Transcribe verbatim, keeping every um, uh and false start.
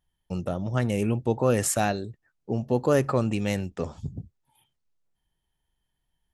Vamos a añadirle un poco de sal, un poco de condimento.